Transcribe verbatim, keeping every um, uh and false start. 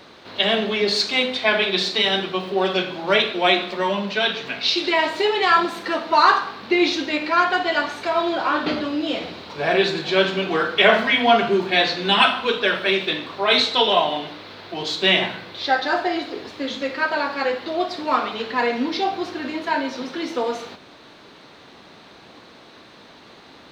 And we escaped having to stand before the great white throne judgment. Și de asemenea am scăpat de judecata de la scaunul alb de domnie. That is the judgment where everyone who has not put their faith in Christ alone will stand. Și aceasta este judecata la care toți oamenii care nu și-au pus credința în Iisus Hristos